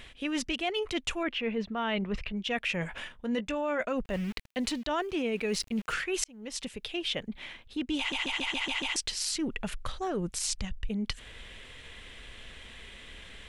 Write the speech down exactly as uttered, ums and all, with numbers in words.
He was beginning to torture his mind with conjecture when the door opened, and to Don Diego's increasing mystification, he beheld a suit of clothes step into